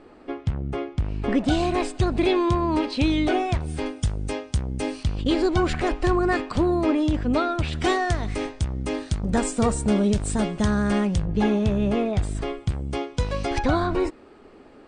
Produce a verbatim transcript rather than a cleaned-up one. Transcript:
Где растет дремучий лес, избушка там на курьих ножках, да сосны вьются до небес. Кто бы